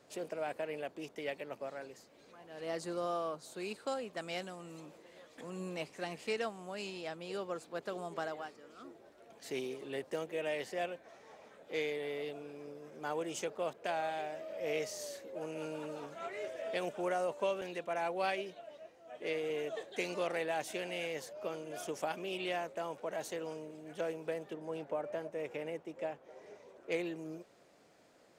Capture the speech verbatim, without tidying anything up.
Trabajar en la pista y acá en los corrales. Bueno, le ayudó su hijo y también un, un extranjero muy amigo, por supuesto, como un paraguayo, ¿no? Sí, le tengo que agradecer. Eh, Mauricio Costa es un, es un jurado joven de Paraguay. Eh, tengo relaciones con su familia, estamos por hacer un joint venture muy importante de genética. Él